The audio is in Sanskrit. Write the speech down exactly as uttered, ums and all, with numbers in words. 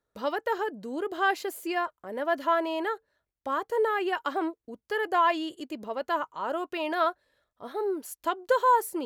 भवतः दूरभाषस्य अनवधानेन पातनाय अहम् उत्तरदायी इति भवतः आरोपेण अहं स्तब्धः अस्मि।